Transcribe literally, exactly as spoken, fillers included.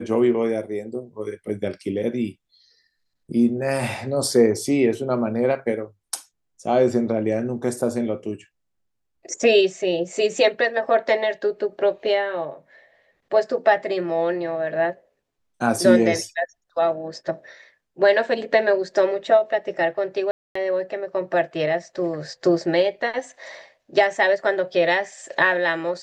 Yo vivo de arriendo o después de alquiler y, y nah, no sé, sí, es una manera, pero, sabes, en realidad nunca estás en lo tuyo. Sí, sí, sí, siempre es mejor tener tú tu propia, o, pues tu patrimonio, ¿verdad? Así Donde es. vivas tú a gusto. Bueno, Felipe, me gustó mucho platicar contigo el día de hoy, que me compartieras tus, tus metas. Ya sabes, cuando quieras, hablamos